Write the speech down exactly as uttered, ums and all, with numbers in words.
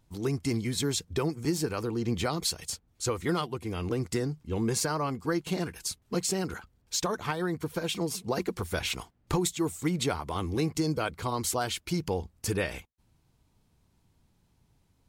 LinkedIn users don't visit other leading job sites. So if you're not looking on LinkedIn, you'll miss out on great candidates like Sandra. Start hiring professionals like a professional. Post your free job on linkedin dot com slash people today.